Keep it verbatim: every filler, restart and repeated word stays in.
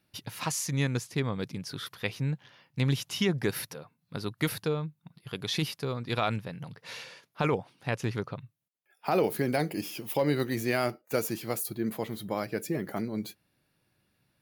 faszinierendes Thema mit Ihnen zu sprechen, nämlich Tiergifte. Also Gifte, ihre Geschichte und ihre Anwendung. Hallo, herzlich willkommen. Hallo, vielen Dank. Ich freue mich wirklich sehr, dass ich was zu dem Forschungsbereich erzählen kann und